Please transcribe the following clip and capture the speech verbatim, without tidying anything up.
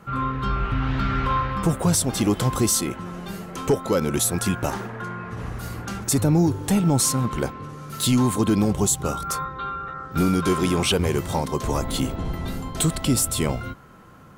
Pourquoi sont-ils autant pressés? Pourquoi ne le sont-ils pas? C'est un mot tellement simple qui ouvre de nombreuses portes. Nous ne devrions jamais le prendre pour acquis. Toute question